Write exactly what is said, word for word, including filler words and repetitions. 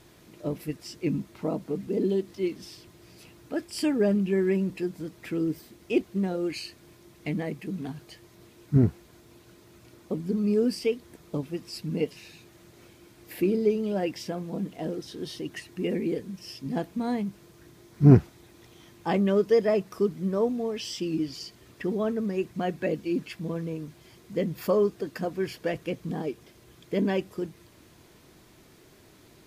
of its improbabilities, but surrendering to the truth it knows and I do not. Hmm. Of the music of its myth, feeling like someone else's experience, not mine. Hmm. I know that I could no more cease to want to make my bed each morning than fold the covers back at night, than I could